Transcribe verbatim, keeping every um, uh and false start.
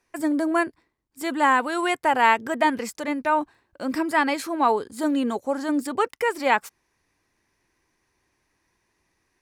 जोंदोंमोन जेब्ला बै वेटारआ गोदान रेस्टुरेन्टआव ओंखाम जानाय समाव जोंनि नखरजों जोबोद गाज्रि आखु